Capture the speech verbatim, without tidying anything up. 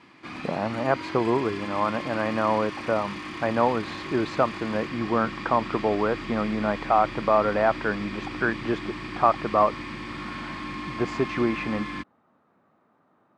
Yeah, and absolutely, you know, and, and I know it. Um, I know it was it was something that you weren't comfortable with. You know, you and I talked about it after, and you just er, just talked about the situation in